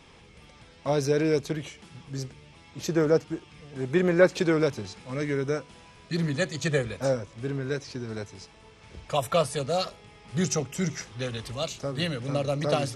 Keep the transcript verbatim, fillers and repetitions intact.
Azeri ve Türk, biz iki devlet, bir millet iki devletiz. Ona göre de... Bir millet iki devlet. Evet, bir millet iki devletiz. Kafkasya'da birçok Türk devleti var, tabii, değil mi? Bunlardan tabii, bir tanesi